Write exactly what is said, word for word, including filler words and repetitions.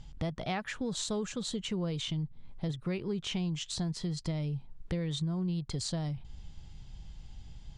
that the actual social situation has greatly changed since his day, there is no need to say.